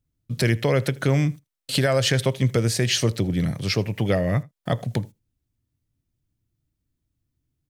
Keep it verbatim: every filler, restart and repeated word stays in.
територията към хиляда шестстотин петдесет и четвърта година, защото тогава, ако пък